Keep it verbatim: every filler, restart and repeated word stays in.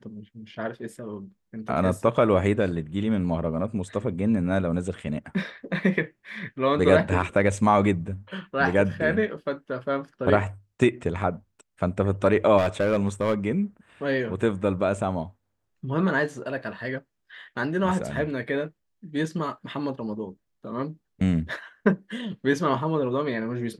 طب مش مش عارف ايه السبب، انت انا تحس الطاقه بكده؟ الوحيده اللي تجيلي من مهرجانات مصطفى الجن ان انا لو نازل خناقه لو انت رايح بجد تت- هحتاج اسمعه جدا. رايح بجد يعني تتخانق فانت فاهم في الطريق. راح تقتل حد، فانت في الطريق اه هتشغل مصطفى الجن ايوه. وتفضل بقى سامعه. المهم انا عايز اسالك على حاجه. عندنا واحد اسألني. صاحبنا كده بيسمع محمد رمضان، تمام؟ امم. بيسمع محمد رمضان، يعني مش بيسمع